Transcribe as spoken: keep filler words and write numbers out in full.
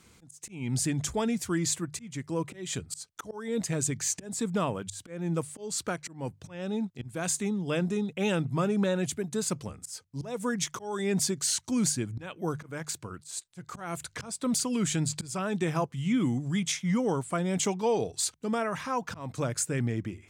teams in twenty-three strategic locations. Corient has extensive knowledge spanning the full spectrum of planning, investing, lending, and money management disciplines. Leverage Corient's exclusive network of experts to craft custom solutions designed to help you reach your financial goals, no matter how complex they may be.